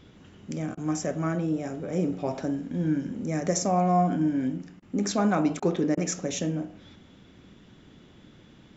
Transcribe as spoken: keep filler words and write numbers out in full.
ya must have money ya very important mm ya that's all lor mm next one lah we go to the next question lah